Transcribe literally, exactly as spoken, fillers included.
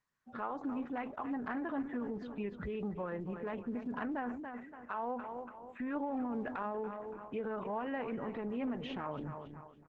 draußen, die vielleicht auch einen anderen Führungsstil prägen wollen, die vielleicht ein bisschen anders auf Führung und auf ihre Rolle in Unternehmen schauen.